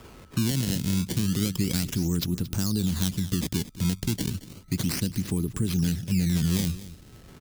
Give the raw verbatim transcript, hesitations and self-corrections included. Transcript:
The eminent came directly afterwards with a pound and a half of biscuit and a pickle, which he set before the prisoner and then went away.